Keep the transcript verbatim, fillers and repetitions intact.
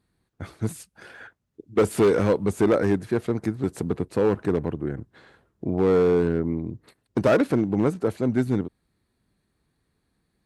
بس بس هو- بس لا، هي دي في افلام كتير بتت- بتتصور كده برضو يعني. و انت عارف ان بمناسبه افلام ديزني